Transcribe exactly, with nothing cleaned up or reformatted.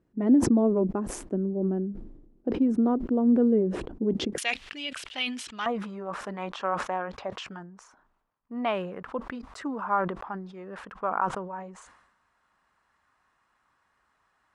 Man is more robust than woman, but he is not longer lived, which exactly explains my view of the nature of their attachments. Nay, it would be too hard upon you if it were otherwise.